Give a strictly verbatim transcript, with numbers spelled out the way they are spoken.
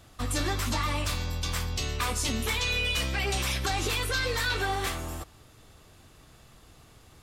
To look right at you, baby, but here's my number.